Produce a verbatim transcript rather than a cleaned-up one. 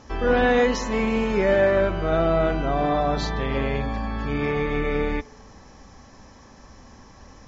Praise the everlasting King.